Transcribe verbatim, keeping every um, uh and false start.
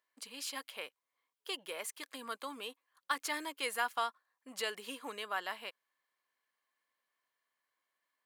مجھے شک ہے کہ گیس کی قیمتوں میں اچانک اضافہ جلد ہی ہونے والا ہے۔